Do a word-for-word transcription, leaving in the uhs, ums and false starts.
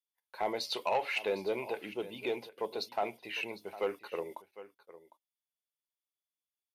kam es zu Aufständen der überwiegend protestantischen Bevölkerung.